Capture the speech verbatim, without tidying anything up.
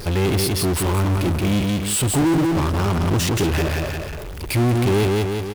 بھلے اس طوفان کے بیچ سکون پانا مشکل ہے، کیونکہ